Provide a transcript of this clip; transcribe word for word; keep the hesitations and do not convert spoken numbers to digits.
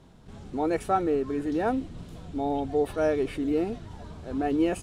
Mon ex-femme est brésilienne, mon beau-frère est chilien, ma nièce